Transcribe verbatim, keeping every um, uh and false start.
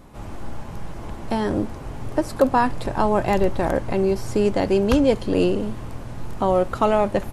And let's go back to our editor, and you see that immediately our color of the